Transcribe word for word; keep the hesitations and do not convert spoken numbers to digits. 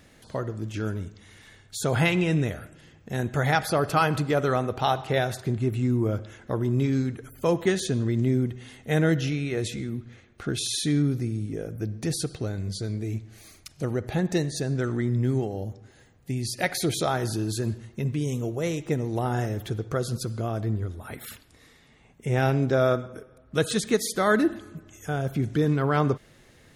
part of the journey. So hang in there. And perhaps our time together on the podcast can give you a, a renewed focus and renewed energy as you pursue the uh, the disciplines and the the repentance and the renewal, these exercises in, in being awake and alive to the presence of God in your life. And uh, let's just get started. Uh, if you've been around the